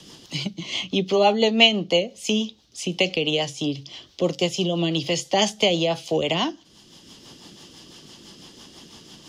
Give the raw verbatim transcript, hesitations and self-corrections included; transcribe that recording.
Y probablemente sí, sí te querías ir, porque si lo manifestaste allá afuera,